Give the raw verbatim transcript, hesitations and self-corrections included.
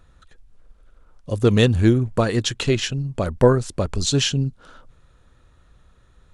of the men who, by education, by birth, by position,